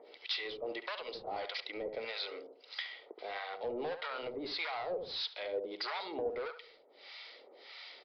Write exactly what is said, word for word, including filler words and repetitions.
which is on the bottom side of the mechanism. Uh, on modern V C Rs, uh, the drum motor